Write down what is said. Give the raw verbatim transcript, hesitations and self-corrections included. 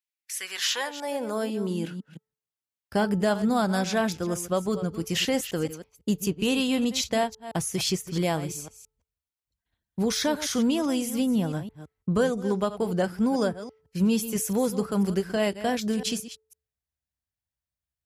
Совершенно иной мир. Как давно она жаждала свободно путешествовать, и теперь ее мечта осуществлялась. В ушах шумело и звенело. Белл глубоко вдохнула, вместе с воздухом вдыхая каждую частицу.